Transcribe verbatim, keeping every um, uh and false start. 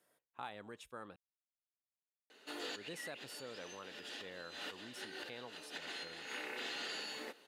Hi, I'm Rich Verma. For this episode, I wanted to share a recent panel discussion